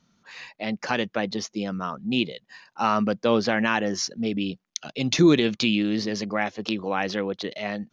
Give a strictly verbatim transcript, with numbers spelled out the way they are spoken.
and cut it by just the amount needed. Um, but those are not as maybe uh, intuitive to use as a graphic equalizer, which and